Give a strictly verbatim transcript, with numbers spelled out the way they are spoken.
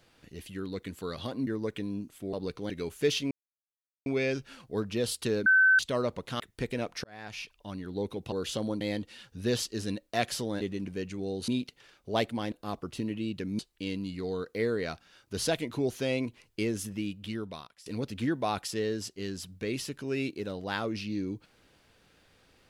If you're looking for a hunting, you're looking for public land to go fishing with, or just to start up a con- picking up trash on your local pub or someone, and this is an excellent individuals meet like-minded opportunity to meet in your area. The second cool thing is the gearbox, and what the gearbox is is basically it allows you